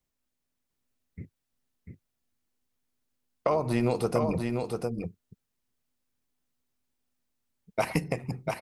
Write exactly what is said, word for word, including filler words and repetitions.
اه، دي نقطة اه تانية. دي نقطة تانية.